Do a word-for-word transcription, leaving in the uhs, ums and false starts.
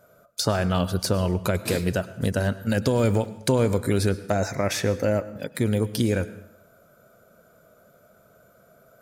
sainaus, että se on ollut kaikkea, mitä, mitä ne toivo, toivo kyllä siltä pass rushilta ja, ja kyllä niinku kiire